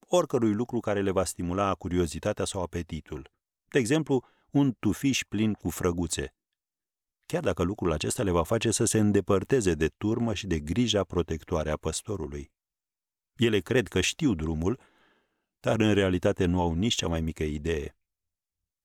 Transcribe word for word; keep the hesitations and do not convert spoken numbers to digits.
oricărui lucru care le va stimula curiozitatea sau apetitul. De exemplu, un tufiș plin cu frăguțe. Chiar dacă lucrul acesta le va face să se îndepărteze de turmă și de grija protectoare a păstorului. Ele cred că știu drumul, dar în realitate nu au nici cea mai mică idee.